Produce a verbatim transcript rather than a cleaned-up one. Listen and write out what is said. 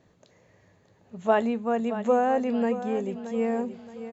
вали вали валим на гелике